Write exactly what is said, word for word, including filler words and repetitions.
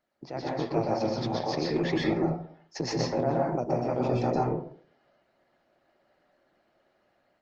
Ja explotades les escales, sigui possible, se cessarà la tasca vegetal.